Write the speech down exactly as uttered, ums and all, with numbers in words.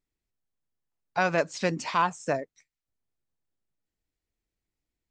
Oh, that's fantastic.